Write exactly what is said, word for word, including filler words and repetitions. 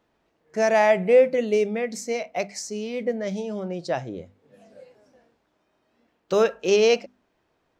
Credit limit से exceed नहीं होनी चाहिए। तो एक